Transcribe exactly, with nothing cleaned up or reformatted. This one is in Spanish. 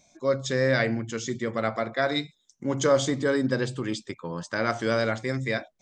coche, hay mucho sitio para aparcar y muchos sitios de interés turístico. Está la Ciudad de las Ciencias,